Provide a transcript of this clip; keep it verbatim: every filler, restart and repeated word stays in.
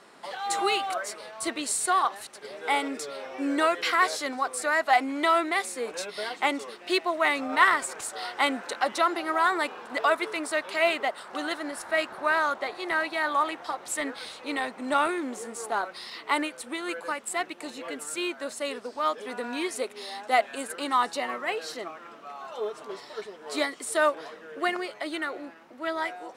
tweaked to be soft and no passion whatsoever and no message, and people wearing masks and uh, jumping around like everything's okay, that we live in this fake world that, you know, yeah, lollipops and, you know, gnomes and stuff. And it's really quite sad because you can see the state of the world through the music that is in our generation. So when we, you know, we're like, well,